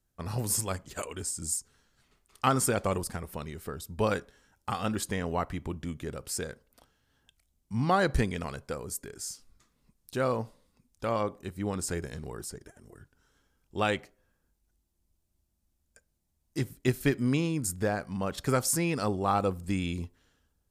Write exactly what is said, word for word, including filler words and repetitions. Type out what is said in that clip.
And I was like, yo, this is, honestly, I thought it was kind of funny at first, but I understand why people do get upset. My opinion on it, though, is this. Joe, dog, if you want to say the N-word, say the N-word. Like, if if it means that much, because I've seen a lot of the